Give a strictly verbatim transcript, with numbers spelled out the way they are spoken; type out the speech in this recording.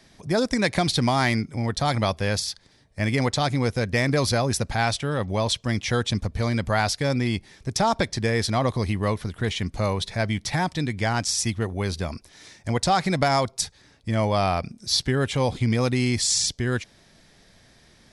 The other thing that comes to mind when we're talking about this, and again, we're talking with uh, Dan Dalzell. He's the pastor of Wellspring Church in Papillion, Nebraska. And the, the topic today is an article he wrote for the Christian Post, Have You Tapped Into God's Secret Wisdom? And we're talking about, you know, uh, spiritual humility, spiritual...